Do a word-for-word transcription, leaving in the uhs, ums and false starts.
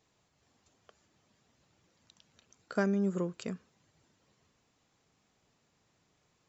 камень в руки